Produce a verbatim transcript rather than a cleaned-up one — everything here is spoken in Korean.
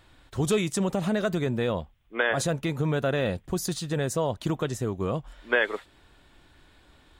도저히 잊지 못할 한 해가 되겠네요. 네. 아시안게임 금메달에 포스트 시즌에서 기록까지 세우고요. 네, 그렇습니다.